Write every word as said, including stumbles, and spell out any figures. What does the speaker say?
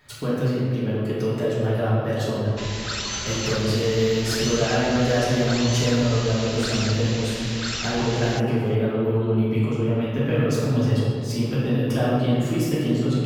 Cuéntame, primero que todo, que eres una gran persona. Entonces, lograr algo allá sería muy chévere. Nosotros pues, también tenemos algo grande que fue llegar a los Juegos Olímpicos, obviamente, pero es como es eso. Siempre tener claro quién fuiste, quién sos